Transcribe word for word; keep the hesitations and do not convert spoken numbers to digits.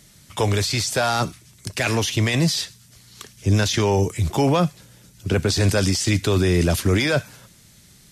Congresista Carlos Jiménez, él nació en Cuba, representa el distrito de la Florida.